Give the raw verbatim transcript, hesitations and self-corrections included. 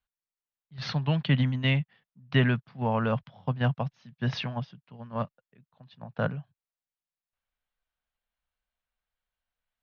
Ils sont donc éliminés dès le pour leur première participation à ce tournoi continental.